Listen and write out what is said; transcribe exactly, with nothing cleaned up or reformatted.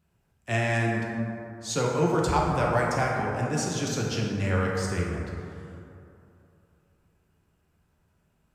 And so over top of that right tackle, and this is just a generic statement,